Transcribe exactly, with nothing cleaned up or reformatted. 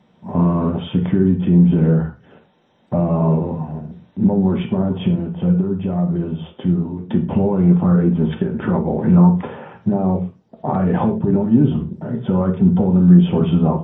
uh, security teams there. Uh, mobile response units, uh, their job is to deploy if our agents get in trouble, you know. Now, I hope we don't use them, right? So I can pull them resources out